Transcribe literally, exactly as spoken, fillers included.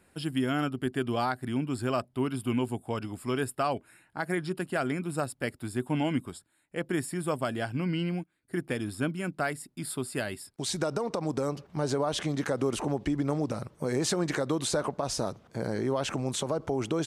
Jorge Viana, do P T do Acre, um dos relatores do novo Código Florestal, acredita que, além dos aspectos econômicos, é preciso avaliar, no mínimo, critérios ambientais e sociais. O cidadão está mudando, mas eu acho que indicadores como o P I B não mudaram. Esse é um indicador do século passado. É, eu acho que o mundo só vai pôr os dois